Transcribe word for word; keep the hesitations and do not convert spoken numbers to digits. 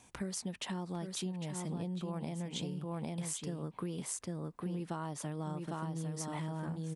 person of childlike person genius of childlike and inborn energy, inborn energy is still agree, still agree. Revives our love, revives our love,